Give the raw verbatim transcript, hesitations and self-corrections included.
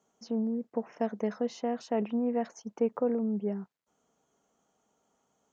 États-Unis pour faire des recherches à l'université Columbia.